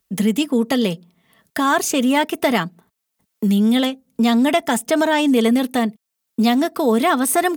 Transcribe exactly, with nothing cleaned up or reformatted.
ധൃതി കൂട്ടല്ലേ, കാർ ശരിയാക്കിത്തരാം. നിങ്ങളെ ഞങ്ങടെ കസ്റ്റമറായി നിലനിർത്താൻ ഞങ്ങക്ക് ഒരവസരം